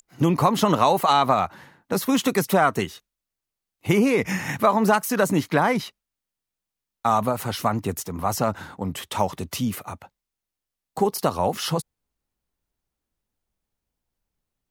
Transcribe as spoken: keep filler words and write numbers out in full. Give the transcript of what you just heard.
Nun komm schon rauf, Ava. Das Frühstück ist fertig. Hehe, warum sagst du das nicht gleich? Ava verschwand jetzt im Wasser und tauchte tief ab. Kurz darauf schoss